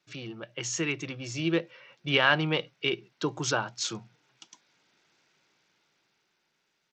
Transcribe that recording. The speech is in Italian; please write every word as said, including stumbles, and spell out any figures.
film e serie televisive di anime e tokusatsu.